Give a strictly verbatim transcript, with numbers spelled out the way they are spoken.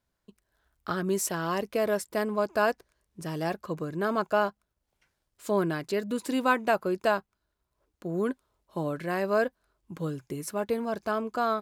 आमी सारक्या रस्त्यान वतात जाल्यार खबर ना म्हाका. फोनाचेर दुसरी वाट दाखयता, पूण हो ड्रायव्हर भलतेच वाटेन व्हरता आमकां.